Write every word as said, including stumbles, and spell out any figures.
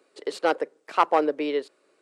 It's not the cop on the beat. It's